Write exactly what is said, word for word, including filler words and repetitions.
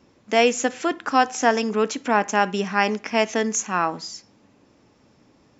there is a food court selling Roti Prata behind Cathern's house